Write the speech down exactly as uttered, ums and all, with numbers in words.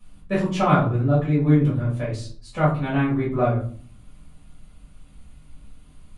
Little child with an ugly wound on her face, struck in an angry blow.